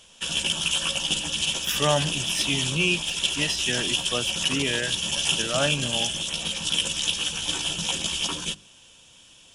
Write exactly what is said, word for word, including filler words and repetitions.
From its unique gesture it was clear that the rhino